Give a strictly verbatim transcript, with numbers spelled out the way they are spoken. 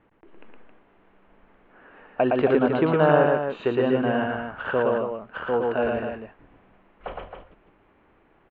Альтернативная вселенная Хелтали.